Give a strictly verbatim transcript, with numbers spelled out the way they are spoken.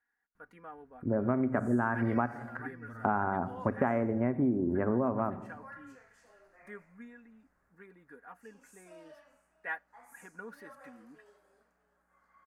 แบบว่ามีจับเวลามีวัดอ่าหัวใจอะไรเงี้ยพี่อยากรู้ว่าว่าThat hypnosis dude